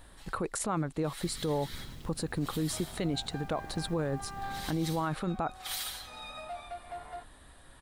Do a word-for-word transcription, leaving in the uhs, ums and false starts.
A quick slam of the office door put a conclusive finish to the doctor's words, and his wife went back